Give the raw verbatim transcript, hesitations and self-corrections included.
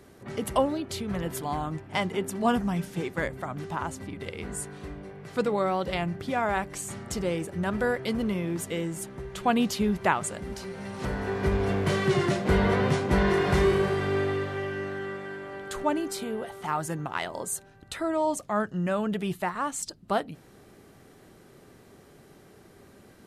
It's only two minutes long, and it's one of my favorite from the past few days. For The World and P R X, today's number in the news is twenty-two thousand. twenty-two thousand miles. Turtles aren't known to be fast, but